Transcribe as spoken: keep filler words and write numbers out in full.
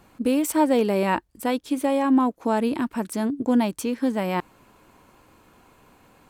बे साजायलाया जायखिजाया मावख'आरि आफादजों गनायथि होजाया।